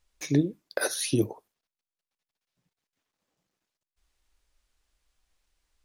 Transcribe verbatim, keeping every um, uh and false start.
precisely as you.